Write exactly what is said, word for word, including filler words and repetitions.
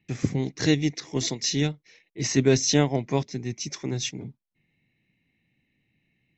se font très vite ressentir et Sébastien remporte des titres nationaux.